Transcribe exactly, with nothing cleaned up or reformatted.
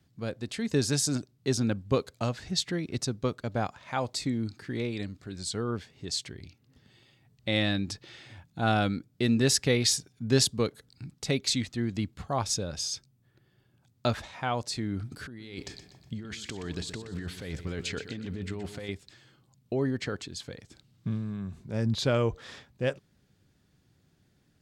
But the truth is, this is, isn't a book of history. It's a book about how to create and preserve history. And um, in this case, this book takes you through the process of how to create your story, the story of your faith, whether it's your individual faith or your church's faith. Mm. And so that